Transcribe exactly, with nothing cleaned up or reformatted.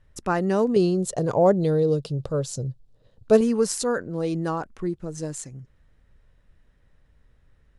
by no means an ordinary-looking person, but he was certainly not prepossessing.